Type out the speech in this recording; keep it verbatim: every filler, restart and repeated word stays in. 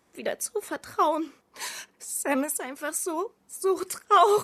wieder zu vertrauen. Sam ist einfach so, so traurig.